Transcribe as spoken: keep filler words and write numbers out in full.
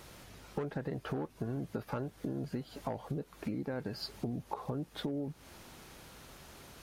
Unter den Toten befanden sich auch Mitglieder des Umkhonto